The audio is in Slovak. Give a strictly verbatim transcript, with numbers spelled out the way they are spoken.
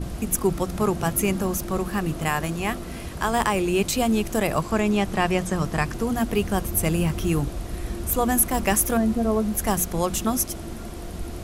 podporu pacientov s poruchami trávenia, ale aj liečia niektoré ochorenia tráviaceho traktu, napríklad celiakiu. Slovenská gastroenterologická spoločnosť